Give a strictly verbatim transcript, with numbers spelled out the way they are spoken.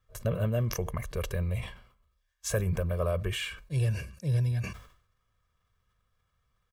Nem, nem, nem fog megtörténni. Szerintem legalábbis. Igen, igen, igen.